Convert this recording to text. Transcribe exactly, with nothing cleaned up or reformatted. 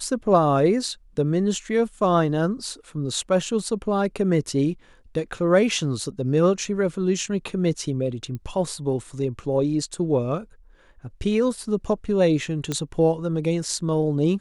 Supplies, the Ministry of Finance, from the Special Supply Committee, declarations that the Military Revolutionary Committee made it impossible for the employees to work, appeals to the population to support them against Smolny,